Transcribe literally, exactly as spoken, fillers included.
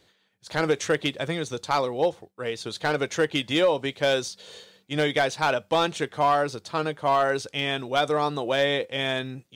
it's kind of a tricky, I think it was the Tyler Wolff race. It was kind of a tricky deal because, you know, you guys had a bunch of cars, a ton of cars, and weather on the way, and